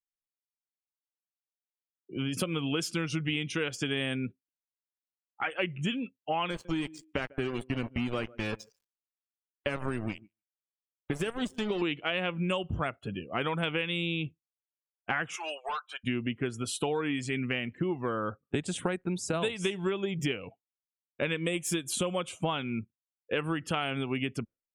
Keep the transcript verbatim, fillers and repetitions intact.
something the listeners would be interested in. I, I didn't honestly expect that it was going to be like this every week. Because every single week, I have no prep to do. I don't have any actual work to do because the stories in Vancouver, they just write themselves. They, they really do. And it makes it so much fun every time that we get to